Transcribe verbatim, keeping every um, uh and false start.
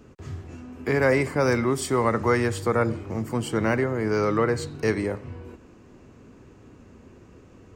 Era hija de Lucio Argüelles Toral, un funcionario, y de Dolores Hevia.